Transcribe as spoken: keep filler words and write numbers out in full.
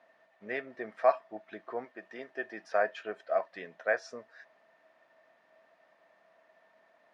Neben dem Fachpublikum bediente die Zeitschrift auch die Interessen